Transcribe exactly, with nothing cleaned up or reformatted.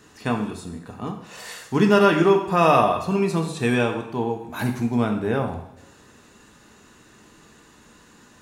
어떻게 하면 좋습니까? 우리나라 유럽파 손흥민 선수 제외하고 또 많이 궁금한데요.